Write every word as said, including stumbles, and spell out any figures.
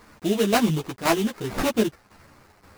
பூவெல்லாம் இன்னைக்கு காலையில ஃப்ரெஷ்ஷா இருக்கு.